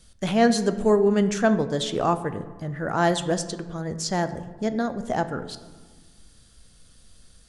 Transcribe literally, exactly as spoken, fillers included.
The hands of the poor woman trembled as she offered it, and her eyes rested upon it sadly, yet not with avarice.